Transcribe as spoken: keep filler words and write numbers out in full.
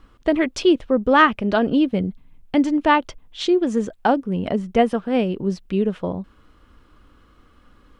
Then her teeth were black and uneven, and in fact she was as ugly as Désirée was beautiful.